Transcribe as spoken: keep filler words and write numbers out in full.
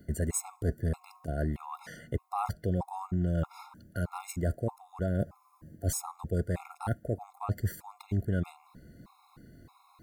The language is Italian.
mezza di sempre per dettaglio e partono con analisi di acqua pura, passando poi per acqua con qualche fonte di inquinamento.